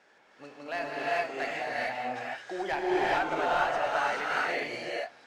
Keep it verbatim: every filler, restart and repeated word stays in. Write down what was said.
มึงมึงแรกมึงแรกแต่งกูอยากอยู่บ้านธรรมดาสบายเลย